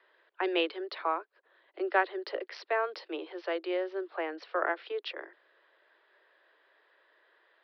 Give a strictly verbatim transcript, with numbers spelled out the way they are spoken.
I made him talk and got him to expound to me his ideas and plans for our future.